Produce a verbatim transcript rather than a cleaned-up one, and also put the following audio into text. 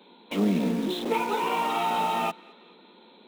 dreams.